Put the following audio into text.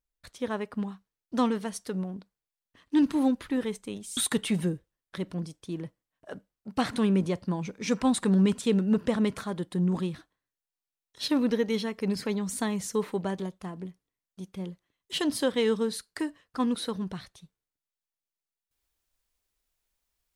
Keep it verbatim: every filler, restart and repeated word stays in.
Partir avec moi, dans le vaste monde. Nous ne pouvons plus rester ici. »« Tout ce que tu veux, » répondit-il. Euh, « Partons immédiatement. Je, je pense que mon métier me, me permettra de te nourrir. »« Je voudrais déjà que nous soyons sains et saufs au bas de la table, » dit-elle. « Je ne serai heureuse que quand nous serons partis. »